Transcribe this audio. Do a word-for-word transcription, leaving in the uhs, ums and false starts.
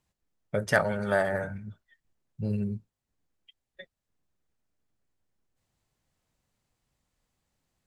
Quan trọng là ừm,